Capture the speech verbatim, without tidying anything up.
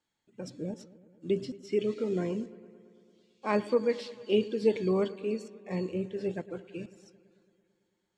plus plus, digits zero to nine, alphabets A to Z lowercase and A to Z uppercase.